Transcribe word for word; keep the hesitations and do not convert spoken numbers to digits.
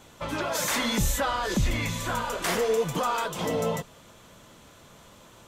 six sales, trop bad, trop